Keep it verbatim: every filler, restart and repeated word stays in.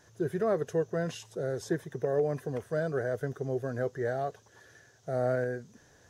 So if you don't have a torque wrench, uh, see if you could borrow one from a friend or have him come over and help you out. Uh,